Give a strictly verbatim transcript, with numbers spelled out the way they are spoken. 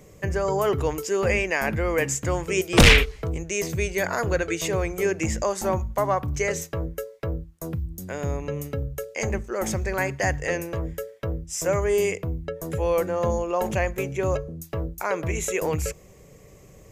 And so welcome to another redstone video. In this video I'm gonna be showing you this awesome pop-up chest um and the floor, something like that. And sorry for no long time video, I'm busy on